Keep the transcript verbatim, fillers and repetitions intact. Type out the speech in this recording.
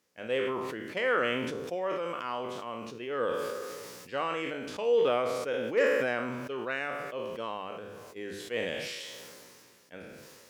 and they were preparing to pour them out onto the earth. John even told us that with them the wrath of God is finished. And